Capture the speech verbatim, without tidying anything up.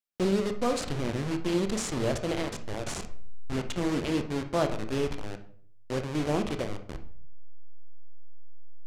When we were close to him, he began to see us and asked us, in a tone anything but engaging, whether we wanted anything.